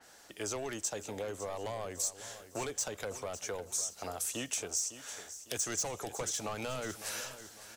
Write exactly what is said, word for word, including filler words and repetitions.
is already taking over our lives. Will it take over our jobs and our futures? It's a rhetorical question, I know.